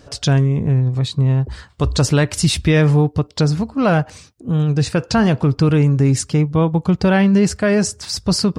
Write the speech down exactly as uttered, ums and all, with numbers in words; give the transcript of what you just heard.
doświadczeń właśnie podczas lekcji śpiewu, podczas w ogóle doświadczania kultury indyjskiej, bo, bo kultura indyjska jest w sposób